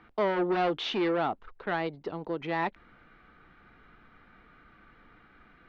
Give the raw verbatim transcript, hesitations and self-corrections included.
"Oh, well, cheer up," cried Uncle Jack.